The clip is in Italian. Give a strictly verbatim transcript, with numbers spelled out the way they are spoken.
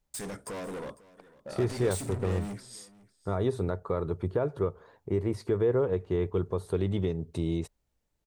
sei d'accordo, ma eh, Sì, anche sì, grossi problemi. assolutamente. No, io sono d'accordo. Più che altro il rischio vero è che quel posto lì diventi